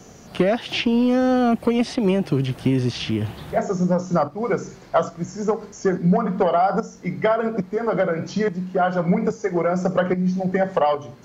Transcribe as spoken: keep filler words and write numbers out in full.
quer tinha conhecimento de que existia. Essas assinaturas, elas precisam ser monitoradas e, e tendo a garantia de que haja muita segurança para que a gente não tenha fraude.